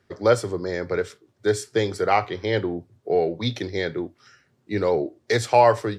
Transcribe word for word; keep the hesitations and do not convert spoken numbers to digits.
less of a man, but if there's things that I can handle or we can handle, you know, it's hard for